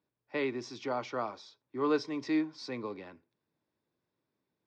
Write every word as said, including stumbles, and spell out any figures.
Hey, this is Josh Ross. You're listening to Single Again.